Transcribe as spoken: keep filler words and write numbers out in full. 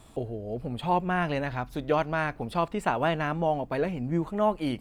โอ้โหผมชอบมากเลยนะครับสุดยอดมากผมชอบที่สระว่ายน้ำมองออกไปแล้วเห็นวิวข้างนอกอีก